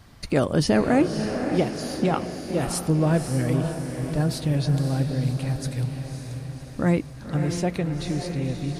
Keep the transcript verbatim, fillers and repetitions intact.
skill. Is that right? Yes. Yeah. Yes, the library, downstairs in the library in Catskill. Right. On the second Tuesday of each